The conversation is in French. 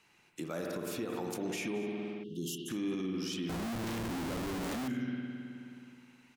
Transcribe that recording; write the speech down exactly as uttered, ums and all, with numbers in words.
il va être fait en fonction de ce que j'ai vu, nous avons vu